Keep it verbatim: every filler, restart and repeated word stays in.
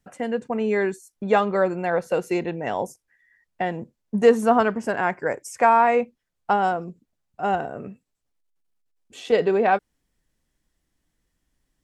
ten to twenty years younger than their associated males. And this is one hundred percent accurate. Sky, um, um, shit, do we have